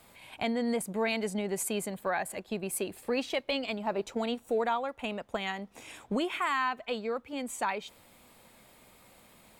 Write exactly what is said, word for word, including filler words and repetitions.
And then this brand is new this season for us at Q V C. Free shipping, and you have a twenty-four dollar payment plan. We have a European size